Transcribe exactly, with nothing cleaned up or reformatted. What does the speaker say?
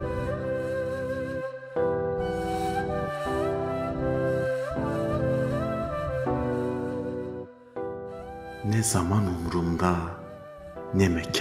Ne zaman umrumda, ne mekan.